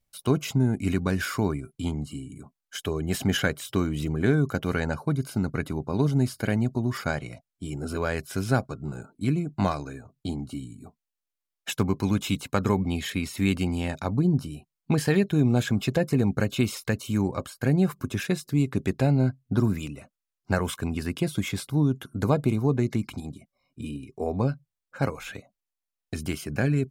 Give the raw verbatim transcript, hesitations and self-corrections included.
сточную или большую Индию, что не смешать с той землею, которая находится на противоположной стороне полушария и называется западную или малую Индию. Чтобы получить подробнейшие сведения об Индии, мы советуем нашим читателям прочесть статью об стране в путешествии капитана Друвилля. На русском языке существуют два перевода этой книги, и оба хорошие. Здесь и далее